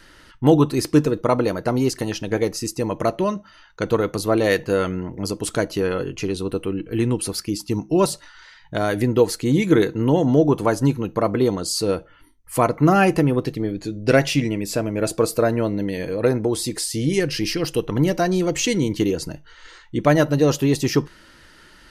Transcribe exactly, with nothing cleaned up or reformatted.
могут испытывать проблемы. Там есть, конечно, какая-то система Proton, которая позволяет э, запускать э, через вот эту линуксовский SteamOS э, виндовские игры, но могут возникнуть проблемы с Fortnite'ами, вот этими вот дрочильнями самыми распространенными, Rainbow Six Siege, еще что-то. Мне-то они вообще не интересны. И понятное дело, что есть еще